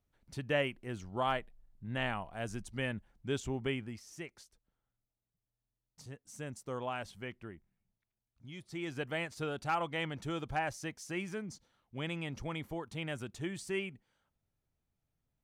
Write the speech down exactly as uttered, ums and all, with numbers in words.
to date is right now, as it's been. This will be the sixth t- since their last victory. U T has advanced to the title game in two of the past six seasons, winning in twenty fourteen as a two seed,